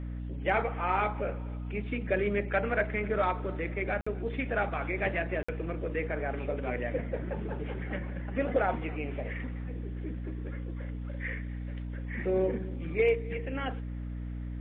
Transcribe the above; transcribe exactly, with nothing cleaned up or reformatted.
जब आप किसी गली में कदम रखेंगे और आपको देखेगा तो उसी तरह भागेगा जैसे हज़रत उमर को देखकर घर में कल भाग जाएगा। बिल्कुल आप यकीन करें। तो ये इतना